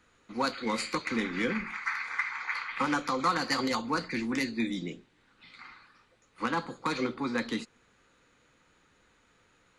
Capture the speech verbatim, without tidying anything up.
Boîte où on stocke les vieux, en attendant la dernière boîte que je vous laisse deviner. Voilà pourquoi je me pose la question.